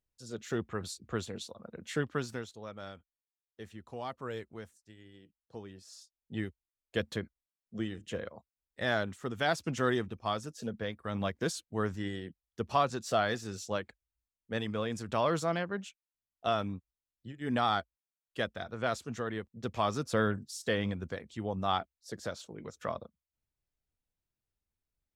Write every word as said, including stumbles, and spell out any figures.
this is a true pris- prisoner's dilemma. A true prisoner's dilemma. If you cooperate with the police, you get to leave jail. And for the vast majority of deposits in a bank run like this, where the deposit size is like many millions of dollars on average, um, you do not get that. The vast majority of deposits are staying in the bank. You will not successfully withdraw them.